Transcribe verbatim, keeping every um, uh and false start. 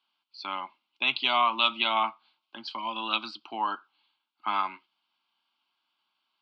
So thank y'all. I love y'all. Thanks for all the love and support. Um,